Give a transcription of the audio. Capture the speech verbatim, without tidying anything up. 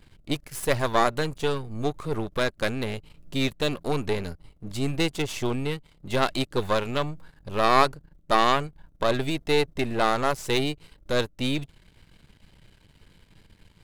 इक सहवादन च मुक्ख रूपै कन्नै कीर्तन होंदे न, जिं'दे च शून्य जां इक वर्णम, राग, तान, पल्लवी ते तिल्लाना स्हेई तरतीब